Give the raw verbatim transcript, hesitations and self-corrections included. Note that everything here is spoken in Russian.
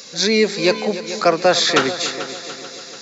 Гаджиев Якуб Кардашевич.